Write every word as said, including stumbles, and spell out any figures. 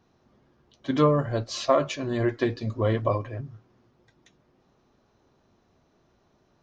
Tudor had such an irritating way about him.